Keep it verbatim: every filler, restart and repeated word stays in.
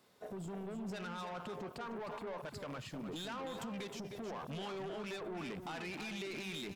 kuzungumza na hawa watoto tangu wakiwa katika mashule. Lao tungechukua moyo ule ule, ari ile ile,